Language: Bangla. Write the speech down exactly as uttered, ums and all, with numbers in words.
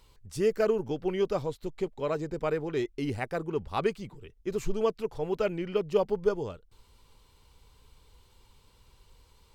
যে কারুর গোপনীয়তা হস্তক্ষেপ করা যেতে পারে বলে এই হ্যাকারগুলো ভাবে কী করে? এ তো শুধুমাত্র ক্ষমতার নির্লজ্জ অপব্যবহার!